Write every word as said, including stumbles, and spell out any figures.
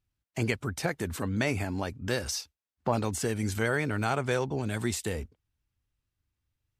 and get protected from mayhem like this. Bundled savings variant are not available in every state.